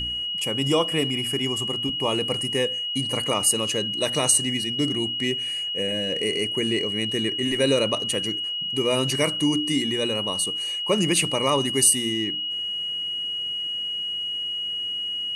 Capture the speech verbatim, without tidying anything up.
Cioè, mediocre mi riferivo soprattutto alle partite intraclasse, no? Cioè, la classe divisa in due gruppi eh, e, e quelli, ovviamente, il, il livello era basso, cioè, gio- dovevano giocare tutti, il livello era basso. Quando invece parlavo di questi